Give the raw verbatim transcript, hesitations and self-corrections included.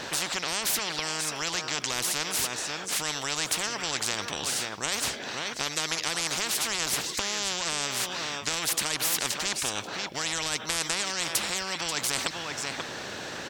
You can also learn really good lessons from really terrible examples, right? Um, I mean, I mean, history is full of those types of people where you're like, man, they are a terrible example.